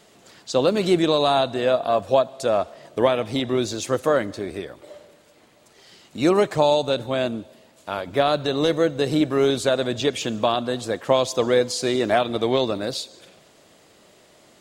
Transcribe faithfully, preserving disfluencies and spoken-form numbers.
So let me give you a little idea of what uh, the writer of Hebrews is referring to here. You'll recall that when uh, God delivered the Hebrews out of Egyptian bondage, they crossed the Red Sea and out into the wilderness,